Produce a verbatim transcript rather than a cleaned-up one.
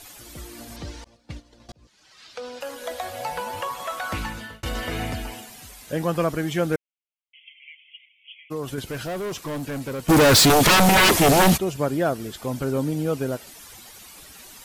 En cuanto a la previsión de los despejados, con temperaturas sin cambio y vientos variables, con predominio de la